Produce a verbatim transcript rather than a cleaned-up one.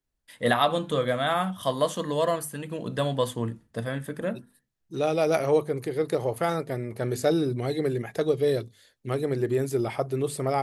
العبوا انتوا يا جماعه، خلصوا اللي ورا مستنيكم قدامه باصولي. انت فاهم الفكره؟ لا لا لا، هو كان كده غير كده، هو فعلا كان كان مثال المهاجم اللي محتاجه الريال، المهاجم اللي بينزل لحد نص ملعب